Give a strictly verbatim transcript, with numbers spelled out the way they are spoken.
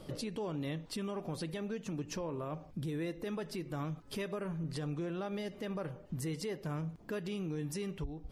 Chitone, Chinor Consa Jamgu Chumbuchola, Give Temba Chitan, Keber, Jamgu Lame Tember, Zejetan, Kading Gunzintu,